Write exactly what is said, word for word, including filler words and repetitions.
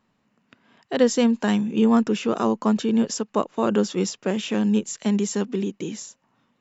at the same time we want to show our continued support for those with special needs and disabilities